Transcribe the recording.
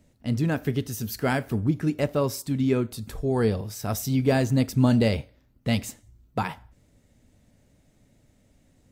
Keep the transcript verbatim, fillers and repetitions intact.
And do not forget to subscribe for weekly F L Studio tutorials. I'll see you guys next Monday. Thanks. Bye.